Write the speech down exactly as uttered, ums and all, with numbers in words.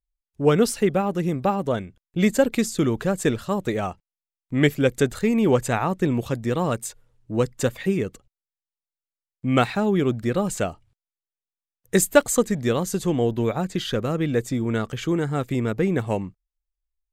ونصح بعضهم بعضاً لترك السلوكات الخاطئة مثل التدخين وتعاطي المخدرات والتفحيط. محاور الدراسة. استقصت الدراسة موضوعات الشباب التي يناقشونها فيما بينهم،